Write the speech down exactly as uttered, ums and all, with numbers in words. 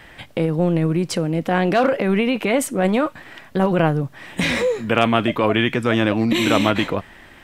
egun euritxo honetan. Gaur euririk ez, baino lau gradu. Dramatikoa, euririk ez baina egun dramatikoa.